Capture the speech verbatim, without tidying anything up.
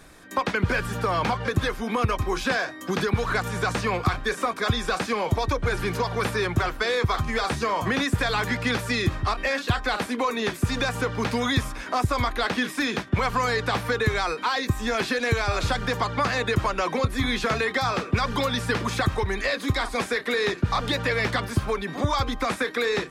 Pas même perdre du temps, m'a fait dévouement dans projet pour démocratisation et décentralisation. Port-au-Prince vient trois coincés, m'pral faire évacuation. Ministère l'agriculture, en H avec la Tibonite, si c'est pour touristes, ensemble avec la Kilsi. Moi v'lon état fédéral, Haïti en général, chaque département indépendant, gon dirigeant légal. N'a gon lycée pour chaque commune, éducation c'est clé. A bien terrain cap disponible pour habitants c'est clé.